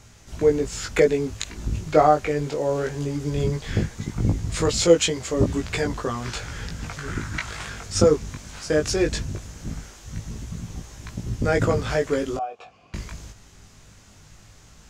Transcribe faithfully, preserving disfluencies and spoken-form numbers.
when it's getting darkened or in the evening for searching for a good campground. So that's it. Nikon high grade light.